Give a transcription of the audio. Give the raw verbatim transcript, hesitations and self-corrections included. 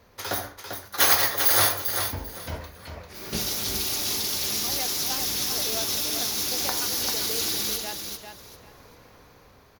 Olha, eu acho que não, porque a família dele já